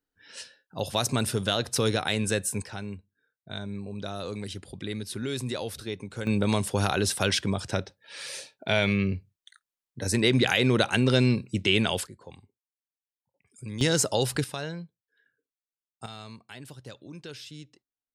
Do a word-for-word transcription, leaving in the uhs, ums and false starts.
auch was man für Werkzeuge einsetzen kann, ähm, um da irgendwelche Probleme zu lösen, die auftreten können, wenn man vorher alles falsch gemacht hat. Ähm, da sind eben die einen oder anderen Ideen aufgekommen. Und mir ist aufgefallen, ähm, einfach der Unterschied